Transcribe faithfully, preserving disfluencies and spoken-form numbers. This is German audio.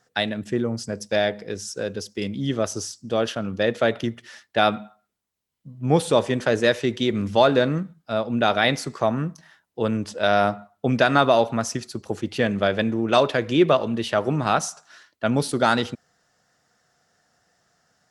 ein Empfehlungsnetzwerk ist äh, das B N I, was es in Deutschland und weltweit gibt. Da musst du auf jeden Fall sehr viel geben wollen, äh, um da reinzukommen und äh, um dann aber auch massiv zu profitieren. Weil wenn du lauter Geber um dich herum hast, dann musst du gar nicht